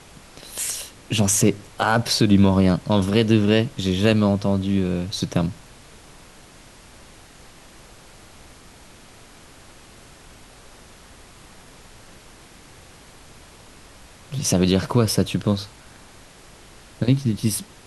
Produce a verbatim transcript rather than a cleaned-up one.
J'en sais absolument rien. En vrai de vrai, j'ai jamais entendu euh, ce terme. Ça veut dire quoi ça, tu penses? Il y en a qui l'utilisent